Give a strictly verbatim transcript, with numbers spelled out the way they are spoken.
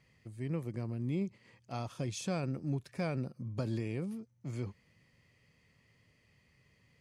הבינו, וגם אני, החיישן מותקן בלב, והוא